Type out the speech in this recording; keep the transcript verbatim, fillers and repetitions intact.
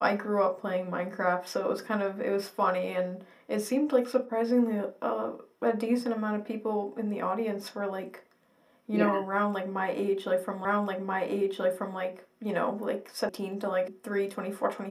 I grew up playing Minecraft, so it was kind of, it was funny, and it seemed like surprisingly uh, a decent amount of people in the audience were like, you yeah. know, around like my age, like from around like my age, like from like, you know, like seventeen to like three, twenty-four, twenty